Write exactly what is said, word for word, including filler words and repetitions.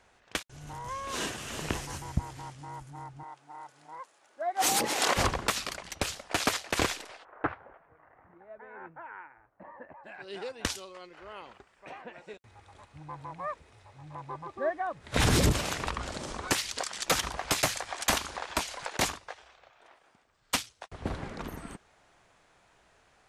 Right away. Yeah, baby. They hit each other on the ground. There you go.